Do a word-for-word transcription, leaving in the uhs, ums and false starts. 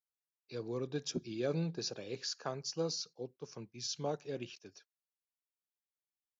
Er wurde zu Ehren des Reichskanzlers Otto von Bismarck errichtet.